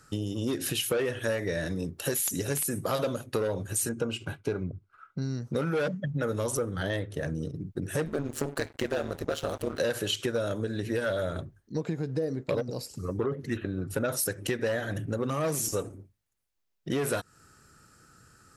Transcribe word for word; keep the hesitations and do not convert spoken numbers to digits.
يقفش في اي حاجه، يعني تحس يحس بعدم احترام، يحس ان انت مش محترمه. امم. نقول له يا ابني احنا بنهزر معاك، يعني بنحب نفكك كده، ما تبقاش على طول قافش كده اعمل لي فيها. ممكن يكون دائم الكلام ده خلاص اصلا. بروح لي في, في نفسك كده، يعني احنا بنهزر. يزعل.